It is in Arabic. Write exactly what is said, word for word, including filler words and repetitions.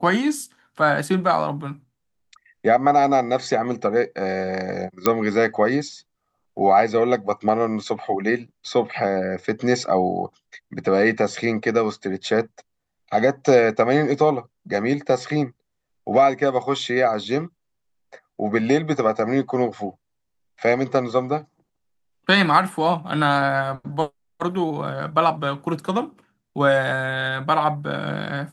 كويس، فسيب بقى على ربنا. يا عم انا انا عن نفسي عامل طريق آه نظام غذائي كويس. وعايز اقول لك بتمرن صبح وليل، صبح آه فتنس او بتبقى ايه تسخين كده واسترتشات، حاجات آه تمارين اطاله، جميل تسخين. وبعد كده بخش ايه على الجيم، وبالليل بتبقى تمرين كونغ فو. فاهم انت النظام ده؟ فاهم، عارفه. اه انا برضو آه، بلعب كرة قدم، وبلعب آه،